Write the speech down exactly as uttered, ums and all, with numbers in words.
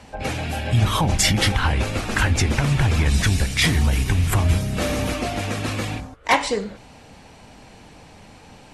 以好奇之态看见当代眼中的至美东方。Action。